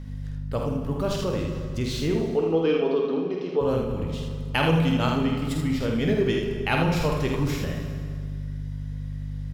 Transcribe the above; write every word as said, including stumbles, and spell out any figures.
তখন প্রকাশ করে যে সেও অন্যদের মতো দুর্নীতিপরায়ণ পুলিশ, এমনকি নাগরিক কিছু বিষয় মেনে নেবে এমন শর্তে ঘুষ নেয়।